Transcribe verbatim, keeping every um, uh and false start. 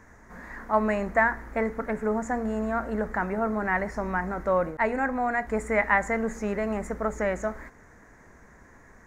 aumenta el, el flujo sanguíneo y los cambios hormonales son más notorios. Hay una hormona que se hace lucir en ese proceso